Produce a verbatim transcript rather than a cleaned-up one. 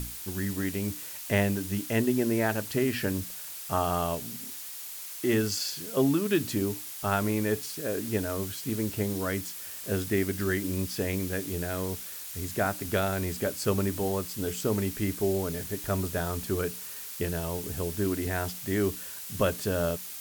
rereading, and the ending in the adaptation uh, is alluded to. I mean, it's, uh, you know, Stephen King writes as David Drayton, saying that, you know, he's got the gun, he's got so many bullets, and there's so many people, and if it comes down to it, you know, he'll do what he has to do. But uh,